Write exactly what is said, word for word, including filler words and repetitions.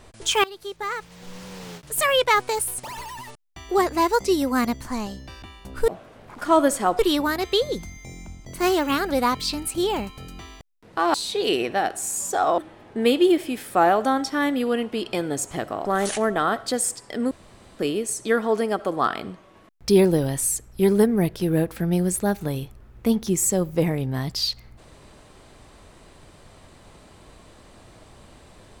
Try to keep up. Sorry about this. What level do you want to play? Who Call this help. Who do you want to be? Play around with options here. Oh, gee, that's so... Maybe if you filed on time, you wouldn't be in this pickle. Line or not, just move, please. You're holding up the line. Dear Lewis, your limerick you wrote for me was lovely. Thank you so very much.